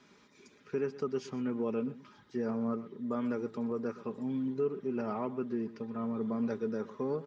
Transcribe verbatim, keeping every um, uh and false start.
ফেরেশতাদের সামনে বলেন যে আমার বান্দাকে তোমরা দেখো, উনজুর ইলা আবদি, তোমরা আমার বান্দাকে দেখো